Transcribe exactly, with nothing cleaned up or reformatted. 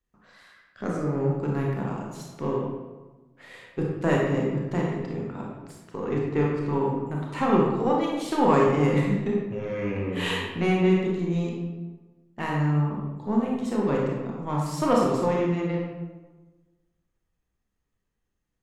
数も多くないから、ちょっと訴えて訴えてというか、ちょっと言っておくと、なんか多分更年期障害でうーん。年齢的に、あの、更年期障害というか、まあ、そろそろそういう年齢